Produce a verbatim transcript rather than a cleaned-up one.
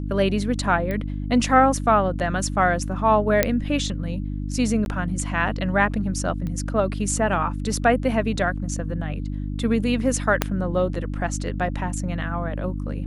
The ladies retired, and Charles followed them as far as the hall, where, impatiently, seizing upon his hat and wrapping himself in his cloak, he set off, despite the heavy darkness of the night, to relieve his heart from the load that oppressed it by passing an hour at Oakley.